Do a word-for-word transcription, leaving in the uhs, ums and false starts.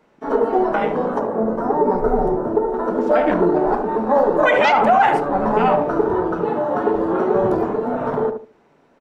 I, I wish I could do that. Oh, go ahead, do it! No.